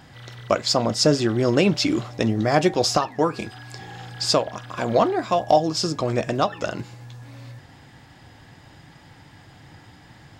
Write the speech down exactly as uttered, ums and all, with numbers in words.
But if someone says your real name to you, then your magic will stop working. So I wonder how all this is going to end up then.